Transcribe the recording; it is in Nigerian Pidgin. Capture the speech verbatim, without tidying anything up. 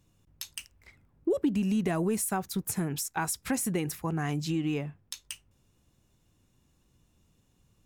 Who be the leader wey serve two terms as president for Nigeria?